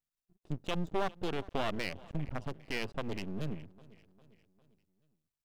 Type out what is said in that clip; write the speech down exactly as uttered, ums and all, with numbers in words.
기점 소확대를 포함해 총 다섯 개의 섬을 잇는